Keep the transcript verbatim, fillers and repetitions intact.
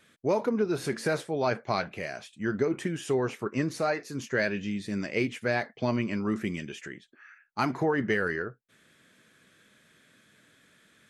Welcome to the Successful Life Podcast, your go-to source for insights and strategies in the H V A C, plumbing, and roofing industries. I'm Corey Barrier.